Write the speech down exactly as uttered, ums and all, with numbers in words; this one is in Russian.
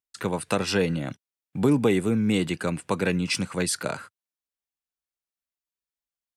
вторжения, был боевым медиком в пограничных войсках.